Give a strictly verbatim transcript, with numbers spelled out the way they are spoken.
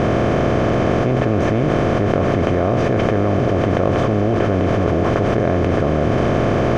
Intensiv wird auf die Glasherstellung und die dazu notwendigen Rohstoffe eingegangen.